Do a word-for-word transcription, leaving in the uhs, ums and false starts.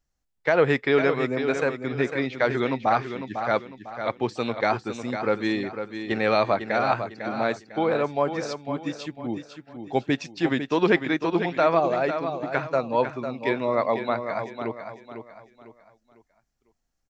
Cara, o Recreio, eu lembro, eu lembro dessa época do Recreio, a gente ficava jogando bafo, de ficar, de ficar apostando cartas assim, pra ver quem levava a carta e tudo mais. Pô, era mó disputa e, tipo, competitivo. E todo Recreio, todo mundo tava lá, e todo mundo de carta nova, todo mundo querendo alguma carta, trocar.